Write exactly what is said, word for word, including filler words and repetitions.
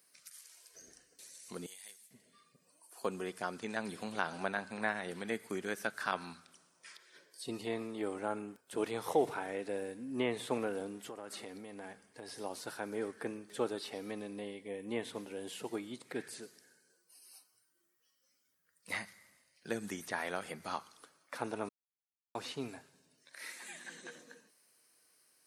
วันนี้ให้คนบริกรรมที่นั่งอยู่ข้างหลังมานั่งข้างหน้ายังไม่ได้คุยด้วยสักคำ今天有让昨天后排的念诵的人坐到前面来，但是老师还没有跟坐在前面的那个念诵的人说过一个字。เริ่มดีใจแล้วเห็นเปล่า看到了高兴了